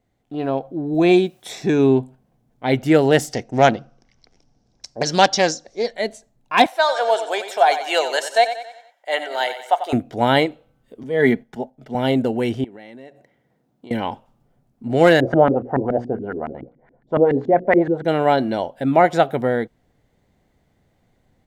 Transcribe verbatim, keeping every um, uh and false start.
you know, way too idealistic running. As much as it, it's, I felt it was way too idealistic and like fucking blind, very bl- blind the way he ran it, you know, more than some of the progressives are running. So is Jeff Bezos going to run? No. And Mark Zuckerberg,